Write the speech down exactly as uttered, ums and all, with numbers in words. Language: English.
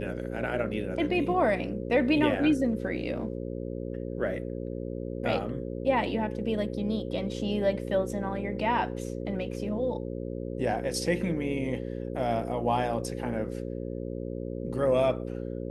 I don't need another It'd be me. boring. There'd be no yeah. reason for you. Right. Right. Um, yeah, you have to be like unique, and she like fills in all your gaps and makes you whole. Yeah, it's taking me uh, a while to kind of grow up